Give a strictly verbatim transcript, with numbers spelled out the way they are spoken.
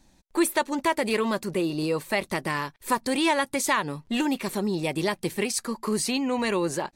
Questa puntata di Roma Today è offerta da Fattoria Latte Sano, l'unica famiglia di latte fresco così numerosa.